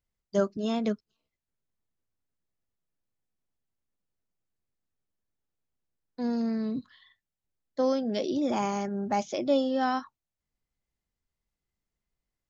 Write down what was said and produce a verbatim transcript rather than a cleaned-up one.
Được nha, được. Ừm, tôi nghĩ là bà sẽ đi, ơ